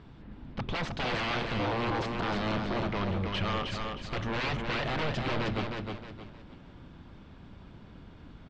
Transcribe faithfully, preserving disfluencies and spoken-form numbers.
The plus D I and loyalist value plotted on your charts are derived by adding together the